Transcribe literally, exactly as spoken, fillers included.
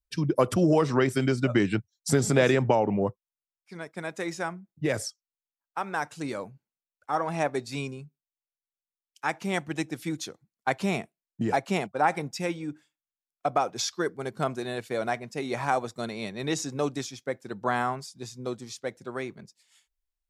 two a two horse race in this division, Cincinnati and Baltimore. Can I can I tell you something? Yes. I'm not Cleo. I don't have a genie. I can't predict the future. I can't. Yeah. I can't. But I can tell you about the script when it comes to the N F L, and I can tell you how it's going to end. And this is no disrespect to the Browns. This is no disrespect to the Ravens.